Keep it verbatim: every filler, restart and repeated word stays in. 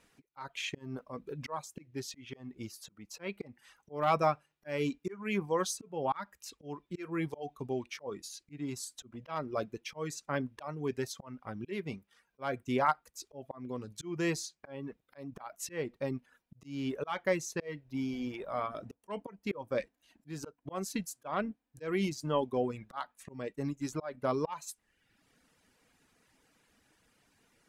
action, a drastic decision is to be taken, or rather a irreversible act or irrevocable choice. It is to be done, like the choice, I'm done with this one, I'm leaving, like the act of I'm going to do this, and and that's it. And the like I said, the uh, the property of it is that once it's done, there is no going back from it, and it is like the last